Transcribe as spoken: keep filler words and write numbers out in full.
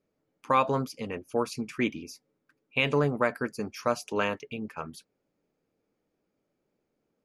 Problems in enforcing treaties. Handling records and trust land incomes.